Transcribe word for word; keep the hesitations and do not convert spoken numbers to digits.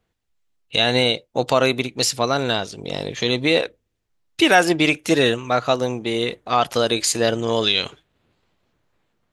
Yani o parayı birikmesi falan lazım. Yani şöyle bir biraz bir biriktiririm. Bakalım bir artılar eksiler ne oluyor.